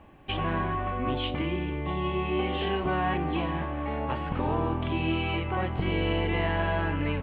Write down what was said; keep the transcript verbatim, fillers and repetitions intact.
Мечты и желания, осколки потеряны.